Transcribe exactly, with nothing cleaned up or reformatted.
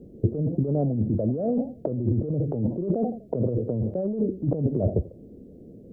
Gestión chilena de municipalidades, con decisiones concretas, con responsables y con plazos.